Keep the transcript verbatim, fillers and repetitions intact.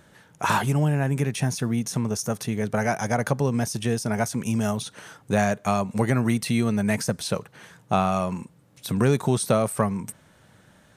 Ah, you know what? And I didn't get a chance to read some of the stuff to you guys, but I got I got a couple of messages and I got some emails that um, we're gonna read to you in the next episode. Um, some really cool stuff from